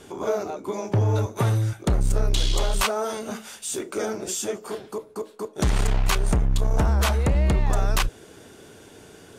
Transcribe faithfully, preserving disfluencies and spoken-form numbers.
на губу, глаза на глаза, щека на щеку, язык языку.